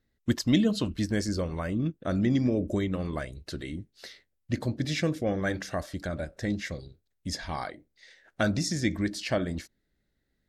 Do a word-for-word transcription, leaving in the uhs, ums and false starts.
With millions of businesses online and many more going online today, the competition for online traffic and attention is high. And this is a great challenge